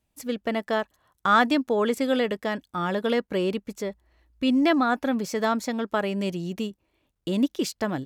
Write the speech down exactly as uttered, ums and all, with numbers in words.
വിൽപ്പനക്കാർ ആദ്യം പോളിസികൾ എടുക്കാൻ ആളുകളെ പ്രേരിപ്പിച്ച് പിന്നെ മാത്രം വിശദാംശങ്ങൾ പറയുന്ന രീതി എനിക്കിഷ്ടമല്ല.